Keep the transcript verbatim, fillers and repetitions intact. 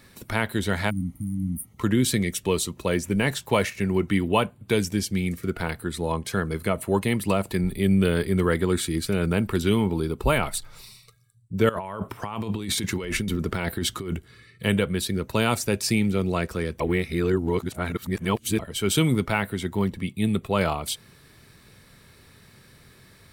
The Packers are having producing explosive plays. The next question would be, what does this mean for the Packers long term? They've got four games left in, in the in the regular season and then presumably the playoffs. There are probably situations where the Packers could end up missing the playoffs. That seems unlikely at the way Haley Rook. So assuming the Packers are going to be in the playoffs,